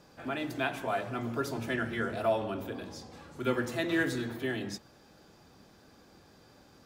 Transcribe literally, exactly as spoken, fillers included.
My name is Matt Schwei, and I'm a personal trainer here at All in One Fitness. With over ten years of experience,